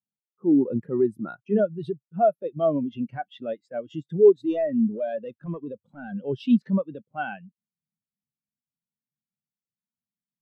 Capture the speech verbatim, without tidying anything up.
cool and charisma. Do you know, there's a perfect moment which encapsulates that, which is towards the end where they've come up with a plan, or she's come up with a plan.